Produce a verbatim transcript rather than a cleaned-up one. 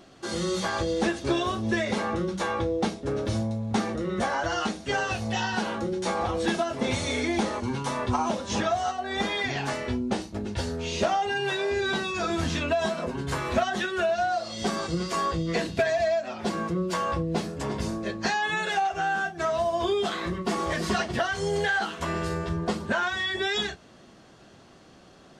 Escontei nella gonna, non si va di oh Charlie, Charlie lose your love, cause your love is better than any other know. It's like thunder, lightning,